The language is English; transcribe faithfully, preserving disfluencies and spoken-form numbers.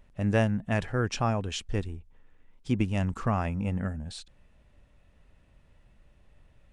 and then, at her childish pity, he began crying in earnest.